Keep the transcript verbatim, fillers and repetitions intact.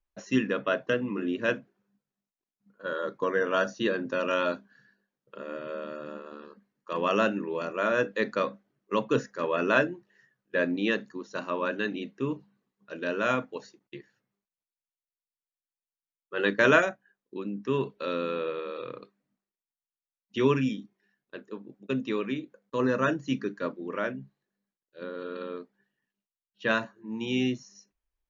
hasil dapatan melihat uh, korelasi antara uh, kawalan luaran, eh, lokus kawalan dan niat keusahawanan itu adalah positif. Manakala untuk uh, teori, atau bukan teori, toleransi kekaburan, uh, Shahniz